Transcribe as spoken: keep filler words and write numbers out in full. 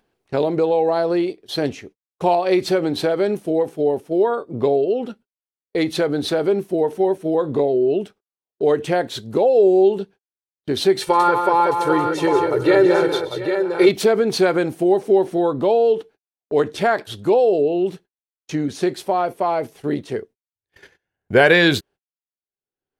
Tell them Bill O'Reilly sent you. Call eight seven seven, four four four, GOLD, eight seven seven, four four four, GOLD, or text GOLD to six five five three two. Again, that's eight seven seven, four four four, GOLD, or text GOLD to six five five three two. That is